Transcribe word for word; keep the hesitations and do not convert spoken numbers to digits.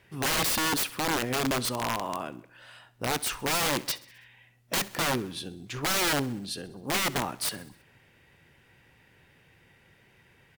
Voices from Amazon. That's right. Echoes and drones and robots and